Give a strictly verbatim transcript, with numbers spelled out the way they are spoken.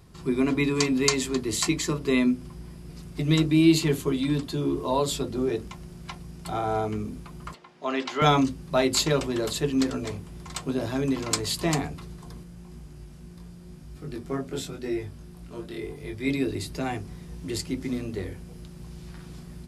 We're going to be doing this with the six of them. It may be easier for you to also do it um, on a drum by itself without setting it on a, without having it on a stand. For the purpose of the of the video this time, I'm just keeping it in there.